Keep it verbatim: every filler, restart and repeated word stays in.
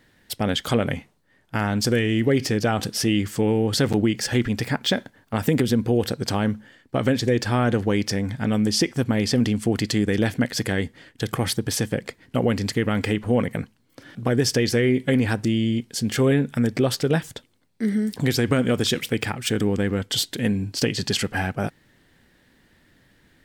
Spanish colony. And so they waited out at sea for several weeks hoping to catch it. And I think it was in port at the time, but eventually they tired of waiting. And on the sixth of May, seventeen forty-two, they left Mexico to cross the Pacific, not wanting to go around Cape Horn again. By this stage, they only had the Centurion and the Gloucester left, mm-hmm. because they burnt the other ships they captured, or they were just in states of disrepair by that.